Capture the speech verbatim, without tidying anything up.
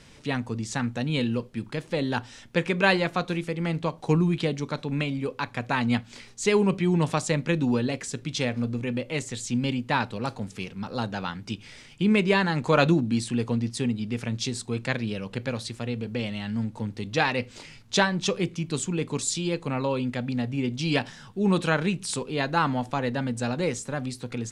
fianco di Sant'Aniello più che Fella, perché Braglia ha fatto riferimento a colui che ha giocato meglio a Catania. Se uno più uno fa sempre due, l'ex Picerno dovrebbe essersi meritato la conferma là davanti. In mediana ancora dubbi sulle condizioni di De Francesco e Carriero, che però si farebbe bene a non conteggiare. Ciancio e Tito sulle corsie, con Aloi in cabina di regia, uno tra Rizzo e Adamo a fare da mezzala destra, visto che le